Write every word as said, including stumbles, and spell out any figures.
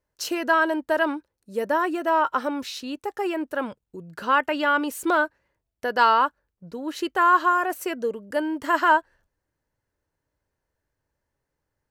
उच्छेदानन्तरं यदा यदा अहं शीतकयन्त्रम् उद्घाटयामि स्म तदा दूषिताहारस्य दुर्गन्धः